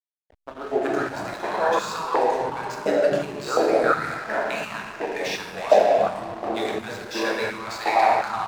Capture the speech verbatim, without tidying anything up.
In the Kansas City area and Mission Nationwide. You can visit Chevy U S A dot com.